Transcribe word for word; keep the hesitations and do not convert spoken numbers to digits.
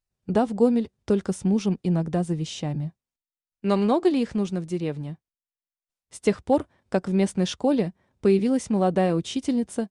Да, в Гомель, только с мужем иногда за вещами. Но много ли их нужно в деревне? С тех пор, как в местной школе появилась молодая учительница,